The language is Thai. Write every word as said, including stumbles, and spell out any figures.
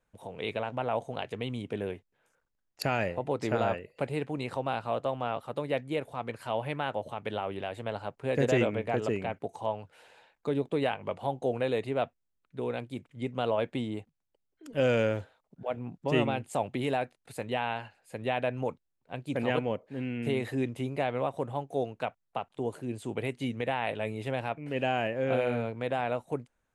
ของเอกลักษณ์บ้านเราคงอาจจะไม่มีไปเลยใช่เพราะปกติเวใช่ลาประเทศพวกนี้เขามาเขาต้องมาเขาต้องยัดเยียดความเป็นเขาให้มากกว่าความเป็นเราอยู่แล้วใช่ไหมล่ะครับเพื่อจะได้ก็จริงแบบเป็นการรับก็จริงการปกครองก็ยกตัวอย่างแบบฮ่องกงได้เลยที่แบบโดนอังกฤษยึดมาร้อยปีเออวันเมื่จริงอประมาณสองปีที่แล้วสัญญาสัญญาดันหมดอังกฤษเขาก็ปัญญาหมดอืมเทคืนทิ้งกลายเป็นว่าคนฮ่องกงกลับปรับตัวคืนสู่ประเทศจีนไม่ได้อะไรอย่างนี้ใช่ไหมครับไม่ได้เออเออไม่ได้แล้วคน